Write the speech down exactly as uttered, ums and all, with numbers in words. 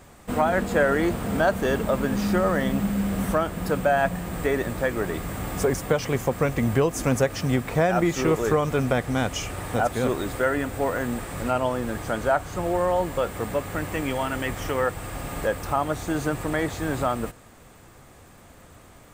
Proprietary method of ensuring front-to-back data integrity. So especially for printing bills transaction, you can Absolutely. be sure front and back match. That's Absolutely, good. It's very important, not only in the transactional world, but for book printing, you want to make sure that Thomas's information is on the